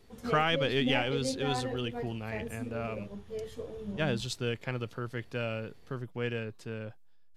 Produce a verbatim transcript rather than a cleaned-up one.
cry, but it, yeah, it was it was a really cool night, and um, yeah, it's just the kind of the perfect uh, perfect way to to